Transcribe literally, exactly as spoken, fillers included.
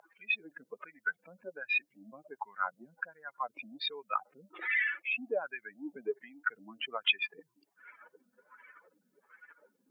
creștere căpătă libertatea de a se plimba pe corabia care i-a aparținuse odată și de a deveni pe deplin cărmăciul acesteia.